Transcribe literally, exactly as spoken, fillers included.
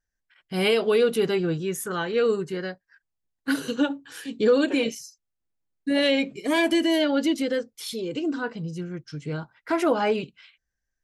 哎，我又觉得有意思了，又觉得有点对，哎，对对，我就觉得铁定他肯定就是主角了。开始我还以